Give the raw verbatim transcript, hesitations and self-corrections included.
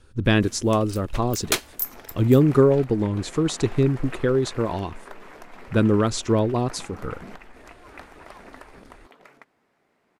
The bandit sloths are positive. A young girl belongs first to him who carries her off. Then the rest draw lots for her.